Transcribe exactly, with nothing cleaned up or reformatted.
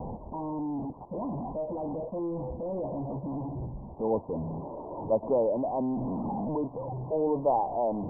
Um, yeah, that's like the free area of the Awesome. That's great. And, and with all of that, um,